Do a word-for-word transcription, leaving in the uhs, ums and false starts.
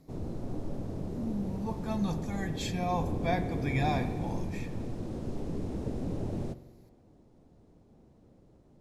Look on the third shelf, back of the eyewash.